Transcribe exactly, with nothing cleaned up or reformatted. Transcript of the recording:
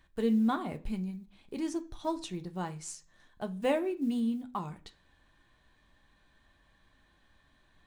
but in my opinion it is a paltry device, a very mean art.